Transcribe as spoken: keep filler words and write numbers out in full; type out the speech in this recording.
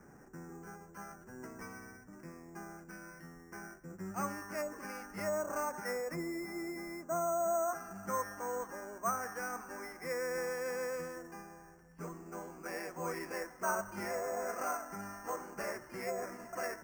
Aunque en mi tierra querida no todo vaya muy bien, yo no me voy de esta tierra donde siempre